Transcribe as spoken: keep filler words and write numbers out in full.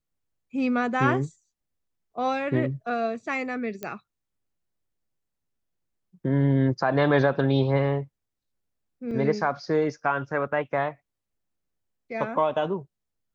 हिमा हम्म दास और हम्म अ, साइना मिर्जा। हम्म सानिया मिर्जा तो नहीं है। मेरे हम्म। हिसाब से इसका आंसर बताए क्या है? क्या? पक्का बता दूं?